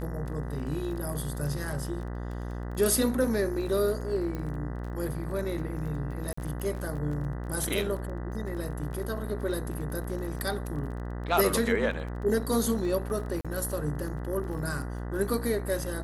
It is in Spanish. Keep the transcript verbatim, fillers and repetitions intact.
como proteína o sustancias así. Yo siempre me miro, eh, me fijo en, el, en, el, en la etiqueta, güey, más sí. que en lo que dicen en la etiqueta, porque pues la etiqueta tiene el cálculo. Claro, de hecho, lo que yo viene. no he consumido proteína hasta ahorita en polvo, nada. Lo único que, que hacía